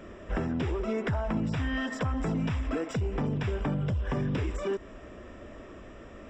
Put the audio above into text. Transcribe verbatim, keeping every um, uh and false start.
我也开始唱起了情歌，每次